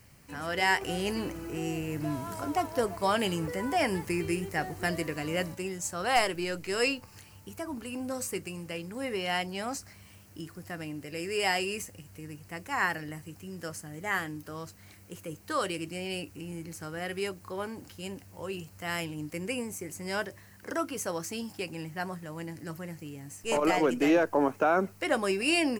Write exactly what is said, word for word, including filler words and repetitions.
Ahora en eh, contacto con el intendente de esta pujante localidad del Soberbio, que hoy está cumpliendo setenta y nueve años, y justamente la idea es este, destacar los distintos adelantos, esta historia que tiene el Soberbio con quien hoy está en la intendencia, el señor Roque Sobocinski, a quien les damos los buenos, los buenos días. Hola, buen día, ¿cómo están? Pero muy bien,